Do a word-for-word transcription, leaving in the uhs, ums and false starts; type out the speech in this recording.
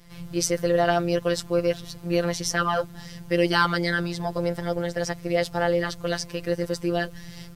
y se celebrará miércoles, jueves, viernes y sábado, pero ya mañana mismo comienzan algunas de las actividades paralelas con las que crece el festival,